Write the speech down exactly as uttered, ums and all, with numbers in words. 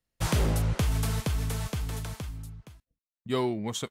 Yo, what's up?